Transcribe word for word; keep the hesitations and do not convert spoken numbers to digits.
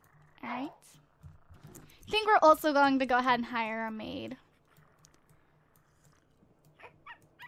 Alright. I think we're also going to go ahead and hire a maid.